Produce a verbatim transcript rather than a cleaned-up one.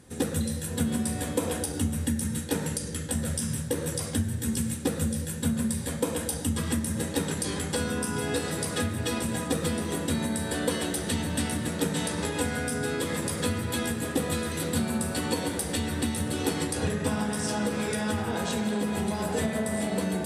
Prepara essa viagem no